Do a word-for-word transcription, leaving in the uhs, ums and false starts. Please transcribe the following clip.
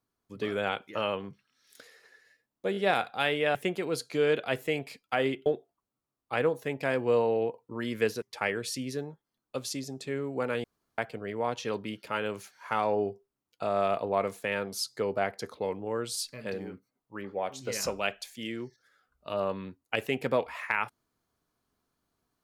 do that. Yeah. Um, but yeah, I uh, think it was good. I think I don't, I don't think I will revisit the entire season of season two when I go back and rewatch. It'll be kind of how uh, a lot of fans go back to Clone Wars and, and rewatch the yeah. select few. Um, I think about half